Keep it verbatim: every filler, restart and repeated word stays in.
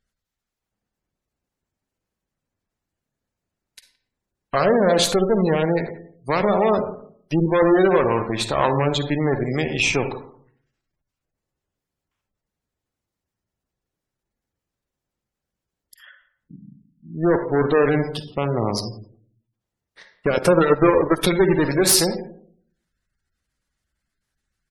Aynen araştırdım yani var ama dil bariyeri var orada işte Almanca bilmedin mi iş yok. Yok burada öğrenip gitmen lazım. Ya tabii öbür, öbür türlü gidebilirsin.